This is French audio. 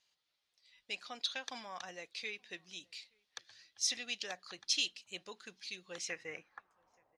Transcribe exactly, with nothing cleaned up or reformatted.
Mais contrairement à l'accueil public, celui de la critique est beaucoup plus réservé.